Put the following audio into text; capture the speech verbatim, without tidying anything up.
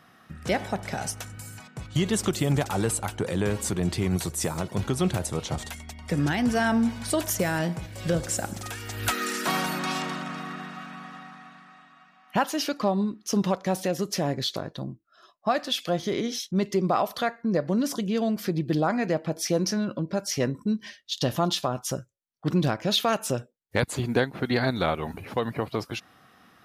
Der Podcast. Hier diskutieren wir alles Aktuelle zu den Themen Sozial- und Gesundheitswirtschaft. Gemeinsam, sozial, wirksam. Herzlich willkommen zum Podcast der Sozialgestaltung. Heute spreche ich mit dem Beauftragten der Bundesregierung für die Belange der Patientinnen und Patienten, Stefan Schwarze. Guten Tag, Herr Schwarze. Herzlichen Dank für die Einladung. Ich freue mich auf das Gespräch.